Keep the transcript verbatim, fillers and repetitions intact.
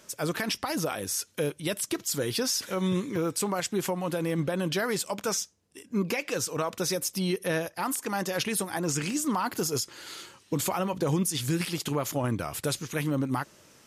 Also kein Speiseeis. Äh, jetzt gibt's welches, ähm, äh, zum Beispiel vom Unternehmen Ben and Jerry's. Ob das ein Gag ist oder ob das jetzt die äh, ernst gemeinte Erschließung eines Riesenmarktes ist und vor allem, ob der Hund sich wirklich drüber freuen darf. Das besprechen wir mit Marc